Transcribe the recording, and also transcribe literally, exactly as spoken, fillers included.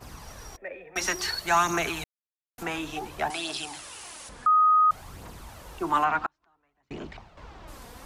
Me ihmiset jaamme meihin ja niihin. Jumala rakastaa meitä silti.